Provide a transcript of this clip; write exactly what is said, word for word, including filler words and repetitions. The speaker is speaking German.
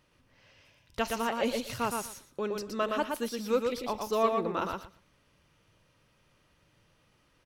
Das, das war echt krass. Und, und man, man hat sich wirklich auch Sorgen gemacht.